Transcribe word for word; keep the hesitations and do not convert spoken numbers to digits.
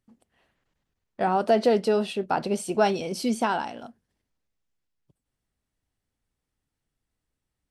然后在这就是把这个习惯延续下来了。